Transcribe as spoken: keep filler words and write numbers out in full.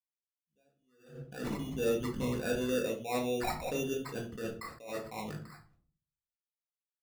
That year, Arista became editor of Marvel's Children's Imprint, Star Comics.